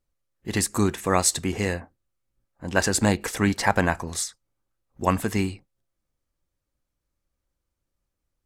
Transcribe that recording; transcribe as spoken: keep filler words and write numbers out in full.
It is good for us to be here, and let us make three tabernacles, one for thee,